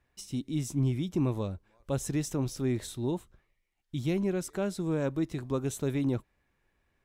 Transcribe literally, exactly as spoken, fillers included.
из невидимого посредством своих слов, и я не рассказываю об этих благословениях